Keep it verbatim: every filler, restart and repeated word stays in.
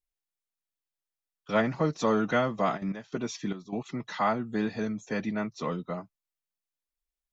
Reinhold Solger war ein Neffe des Philosophen Karl Wilhelm Ferdinand Solger.